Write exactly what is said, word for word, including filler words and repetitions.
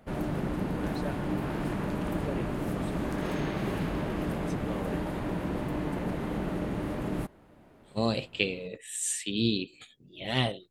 No, es que sí, genial.